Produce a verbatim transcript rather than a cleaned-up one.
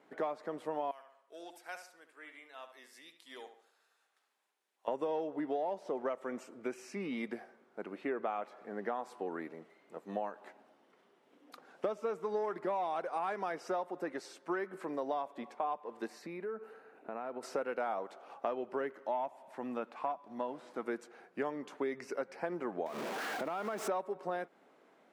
The gospel comes from our Old Testament reading of Ezekiel. Although we will also reference the seed that we hear about in the gospel reading of Mark. Thus says the Lord God, I myself will take a sprig from the lofty top of the cedar, and I will set it out. I will break off from the topmost of its young twigs a tender one, and I myself will plant